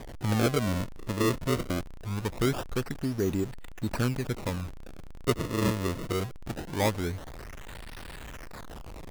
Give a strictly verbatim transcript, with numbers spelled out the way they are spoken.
In another minute he rose to his feet, and with a face perfectly radiant, he turned to the corner. "Look at me, sir. It's lovely."